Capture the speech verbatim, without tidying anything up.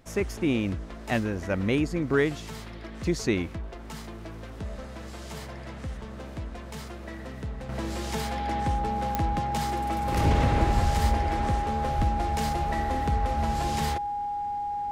sixteen, and this amazing bridge to see.